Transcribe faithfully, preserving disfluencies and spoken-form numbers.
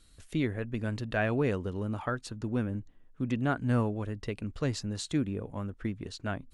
Fear had begun to die away a little in the hearts of the women who did not know what had taken place in the studio on the previous night.